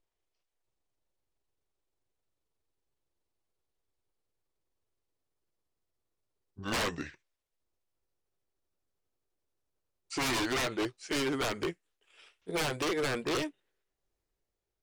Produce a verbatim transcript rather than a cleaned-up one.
Grande. Sí, es grande, sí, es grande. Grande, grande.